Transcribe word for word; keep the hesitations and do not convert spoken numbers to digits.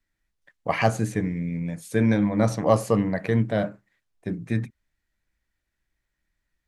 وحاسس ان السن المناسب اصلا انك انت تبتدي.